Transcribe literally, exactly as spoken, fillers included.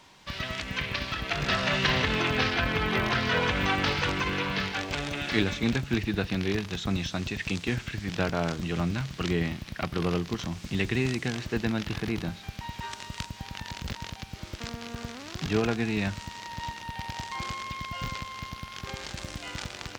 Y la siguiente felicitación de hoy es de Sonia Sánchez, quien quiere felicitar a Yolanda porque ha aprobado el curso y le quería dedicar este tema al Tijeritas. Yo la quería.